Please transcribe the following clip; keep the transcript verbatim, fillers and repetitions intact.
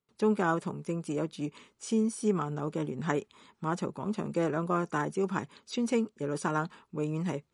宗教同政治有住千絲萬縷嘅聯繫。馬槽廣場嘅兩個大招牌宣稱耶路撒冷永遠係